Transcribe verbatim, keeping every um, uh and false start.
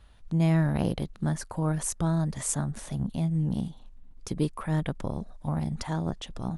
narrated must correspond to something in me to be credible or intelligible.